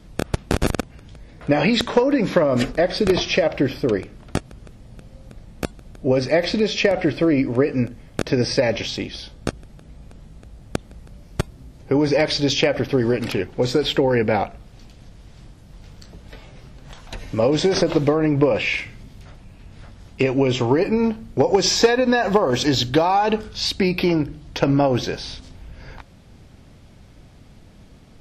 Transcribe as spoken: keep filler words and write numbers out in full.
Now he's quoting from Exodus chapter three. Was Exodus chapter three written to the Sadducees? Who was Exodus chapter three written to? What's that story about? Moses at the burning bush. It was written, what was said in that verse is God speaking to Moses.